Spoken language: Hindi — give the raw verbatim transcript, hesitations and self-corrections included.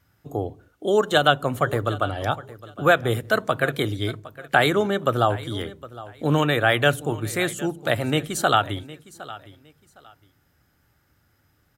को और ज्यादा कंफर्टेबल बनाया व बेहतर पकड़ के लिए टायरों में बदलाव किए। उन्होंने राइडर्स को विशेष सूट पहनने की सलाह दी।